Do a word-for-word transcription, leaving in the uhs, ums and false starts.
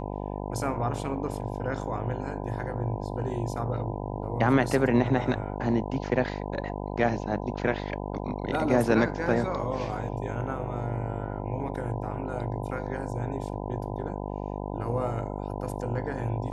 مثلا ما بعرفش انضف الفراخ واعملها، دي حاجه بالنسبه لي صعبه قوي. اللي هو يا عم في اعتبر ان احنا احنا مثلا. هنديك فراخ جاهزة، هديك فراخ لا لو جاهزة فراخ انك جاهزه تطيب. اه عادي يعني. انا ما- ماما كانت عامله فراخ جاهزه يعني في البيت وكده، اللي هو حطها في التلاجة، هي نضيفة